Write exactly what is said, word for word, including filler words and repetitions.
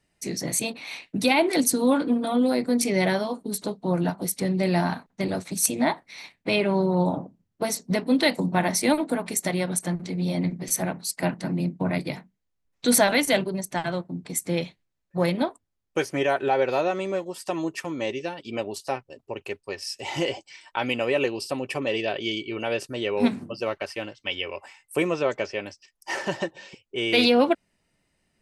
Sí, o sea, sí. Ya en el sur no lo he considerado justo por la cuestión de la, de la oficina, pero pues de punto de comparación creo que estaría bastante bien empezar a buscar también por allá. ¿Tú sabes de algún estado como que esté bueno? Pues mira, la verdad a mí me gusta mucho Mérida y me gusta porque pues a mi novia le gusta mucho Mérida y, y una vez me llevó, fuimos de vacaciones, me llevó, fuimos de vacaciones. ¿Te Y llevo?